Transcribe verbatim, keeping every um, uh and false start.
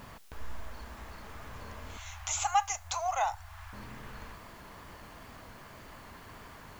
ты сама ты дура